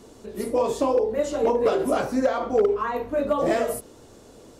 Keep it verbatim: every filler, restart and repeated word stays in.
Ipò sán o. Mo gbàdúrà sí ààbò. I pray God bless.